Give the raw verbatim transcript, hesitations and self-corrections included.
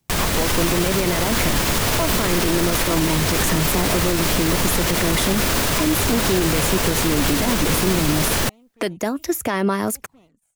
Walk in the media naranja, or finding the most romantic sunset overlooking the Pacific Ocean, and sneaking besitos muy inolvidables en Venice. The Delta SkyMiles